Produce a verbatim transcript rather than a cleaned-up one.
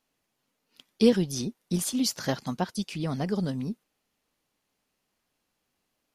Érudits, ils s'illustrèrent en particulier en agronomie.